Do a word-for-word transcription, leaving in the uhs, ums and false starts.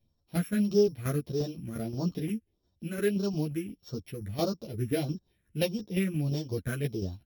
ᱦᱟᱥᱟᱱ ᱜᱮ ᱵᱷᱟᱨᱚᱛ ᱨᱮᱱ ᱢᱟᱨᱟᱝ ᱢᱚᱱᱛᱨᱤ ᱱᱚᱨᱮᱱᱫᱨᱚ ᱢᱳᱫᱤ ᱥᱚᱪᱪᱷᱚ ᱵᱷᱟᱨᱚᱛ ᱚᱵᱷᱤᱡᱟᱱ ᱞᱟᱹᱜᱤᱫ ᱮ ᱢᱚᱱᱮ ᱜᱚᱴᱟ ᱞᱮᱫᱮᱭᱟ।